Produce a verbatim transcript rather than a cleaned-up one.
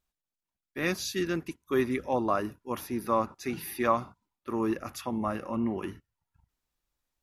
Beth sydd yn digwydd i olau wrth iddo teithio drwy atomau o nwy?